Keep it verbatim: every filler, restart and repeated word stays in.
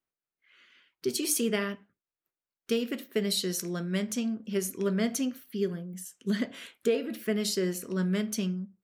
Did you see that? David finishes lamenting his lamenting feelings. David finishes lamenting